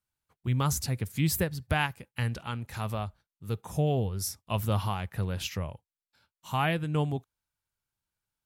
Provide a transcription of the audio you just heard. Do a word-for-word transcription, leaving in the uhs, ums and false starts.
we must take a few steps back and uncover the cause of the high cholesterol. Higher than normal